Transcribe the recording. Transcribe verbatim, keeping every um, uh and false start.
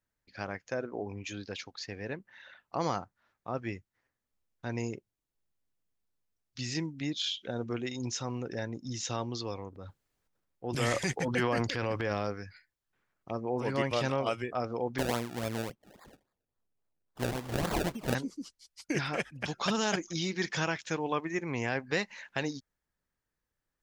bir karakter ve oyuncuyu da çok severim. Ama abi hani bizim bir yani böyle insanlı yani İsa'mız var orada. O da Obi-Wan Kenobi abi. Abi Obi-Wan Obi-Wan Kenobi abi. Abi Obi-Wan yani yani gerçekten ya bu kadar iyi bir karakter olabilir mi ya? Ve hani